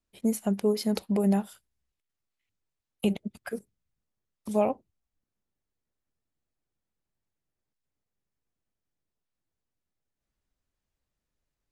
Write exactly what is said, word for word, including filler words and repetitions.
finisse un peu aussi notre bonheur. Et donc, euh, voilà.